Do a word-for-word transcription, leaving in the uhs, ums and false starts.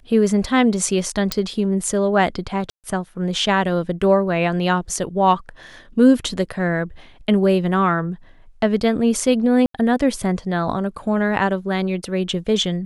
He was in time to see a stunted human silhouette detach itself from the shadow of a doorway on the opposite walk, move to the curb, and wave an arm, evidently signaling another sentinel on a corner out of Lanyard's range of vision.